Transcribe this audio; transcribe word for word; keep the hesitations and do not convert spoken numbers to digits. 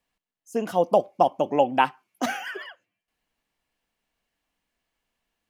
ซึ่งเขาตกตอบตกลงนะ